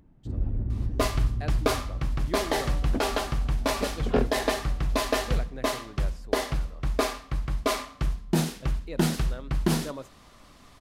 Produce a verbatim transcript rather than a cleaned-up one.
Ezt mondtam. Jó uram! Kedves uram! Kérlek, ne kerüld el szolgának. Ez érdekes, nem? Nem az...